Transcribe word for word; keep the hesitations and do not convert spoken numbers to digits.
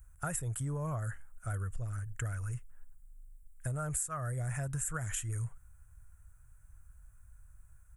"I think you are," I replied dryly, "and I'm sorry I had to thrash you."